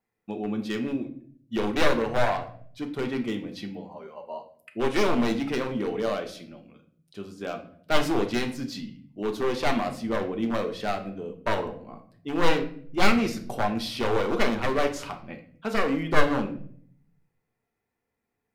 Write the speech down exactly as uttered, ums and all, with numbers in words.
我我们节目有料的话，就推荐给你们亲朋好友，好不好？我觉得我们已经可以用有料来形容了，就是这样。但是我今天自己，我除了下马刺以外，我另外有下那个暴龙啊，因为 Giannis 狂修哎、欸，我感觉他都在场哎、欸，他只要一遇到那种